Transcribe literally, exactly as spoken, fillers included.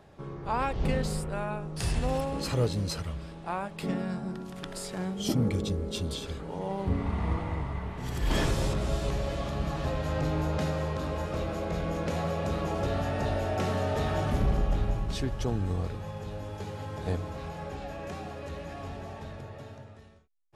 사라진 사람, 숨겨진 진실. 실종 누아르 M